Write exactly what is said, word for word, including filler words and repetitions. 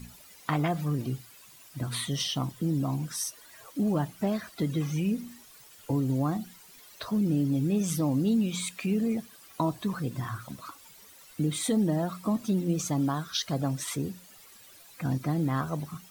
à la volée, dans ce champ immense où, à perte de vue, au loin, trônait une maison minuscule entourée d'arbres. Le semeur continuait sa marche cadencée, quand un arbre,